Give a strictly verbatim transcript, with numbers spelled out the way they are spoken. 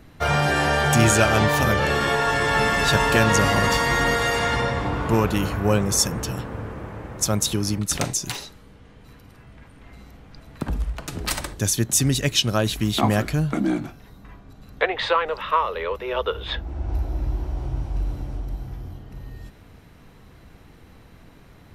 Dieser Anfang. Ich hab Gänsehaut. Body Wellness Center. zwanzig Uhr siebenundzwanzig. Das wird ziemlich actionreich, wie ich Alfred, merke. I'm in. Any sign of Harley or the others?